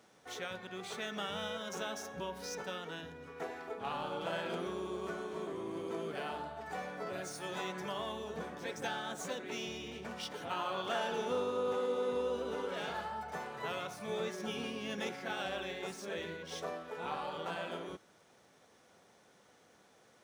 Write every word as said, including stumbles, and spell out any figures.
Však duše má zas povstane, aleluja. Lesuji tmou, břeh zdá se blíž, aleluja. Hlas můj zní, Michaeli, slyš, aleluja.